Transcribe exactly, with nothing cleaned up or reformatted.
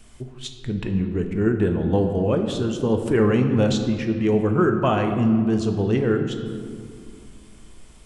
continued Richard in a low voice, as though fearing lest he should be overheard by invisible ears.